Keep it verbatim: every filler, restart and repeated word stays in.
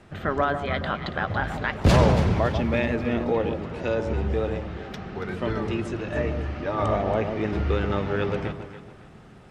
For Rozzy I talked about last night. Oh, marching band has been ordered. Cuz in the building. What it From do? D to the A. Y'all, my wife be in the building over here looking.